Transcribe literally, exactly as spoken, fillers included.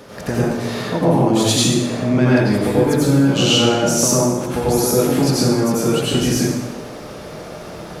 Te wolności mediów. Powiedzmy, że są w Polsce funkcjonujące przepisy